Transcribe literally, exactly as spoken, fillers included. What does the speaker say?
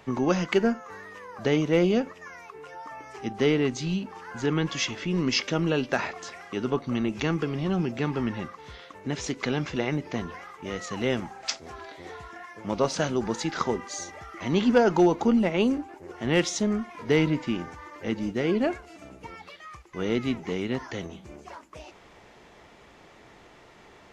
من جواها كده دايرايه، الدايره دي زي ما انتوا شايفين مش كامله لتحت، يا دوبك من الجنب من هنا ومن الجنب من هنا. نفس الكلام في العين التانية. يا سلام، الموضوع سهل وبسيط خالص. هنيجي بقى جوه كل عين هنرسم دايرتين، ادي دايره وادي الدايره التانية.